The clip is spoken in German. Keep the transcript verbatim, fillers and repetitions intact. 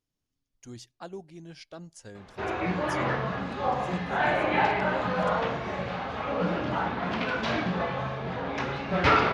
Durch allogene Stammzellentransplantation kann dieser Wirkeffekt dauerhaft erhalten werden.